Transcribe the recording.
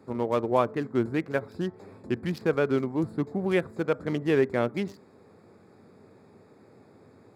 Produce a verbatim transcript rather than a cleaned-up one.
On aura droit à quelques éclaircies et puis ça va de nouveau se couvrir cet après-midi avec un risque